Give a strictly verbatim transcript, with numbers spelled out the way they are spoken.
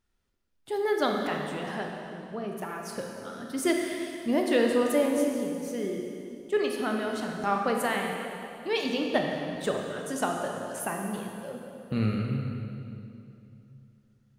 就那种感觉很五味杂陈嘛，就是你会觉得说这件事情是，就你从来没有想到会在，因为已经等很久了嘛，至少等了三年了，嗯，